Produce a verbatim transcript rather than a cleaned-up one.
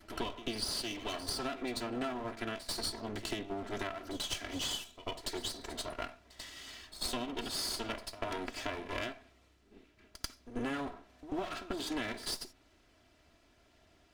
I've got E C one, so that means I know I can access it on the keyboard without having to change octaves and things like that. So I'm going to select OK there. Now, what happens next